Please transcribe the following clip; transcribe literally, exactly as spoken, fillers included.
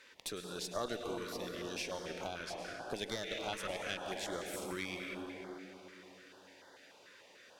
to this other booth and you just show them your pass. Because again, the pass that I had gives you a free